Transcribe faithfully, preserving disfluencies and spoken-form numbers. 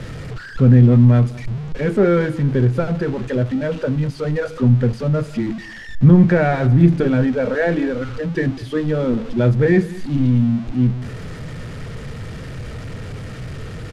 con Elon Musk. Eso es interesante porque al final también sueñas con personas que nunca has visto en la vida real y de repente en tu sueño las ves y, y